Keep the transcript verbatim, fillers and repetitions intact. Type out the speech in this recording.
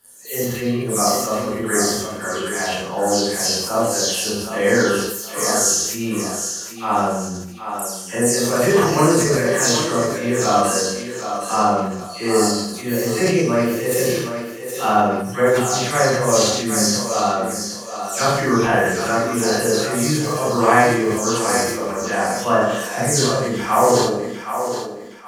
and thinking about stuff like your some cars are having all this kind of stuff that's just there for us to see. Um, and, and so I think one of the things that kind of struck me about it um, is, you know, in thinking like, if, um, right, you try and tell our students, um, not to be repetitive, not to, to, to use a variety of words like that, but I think there's something powerful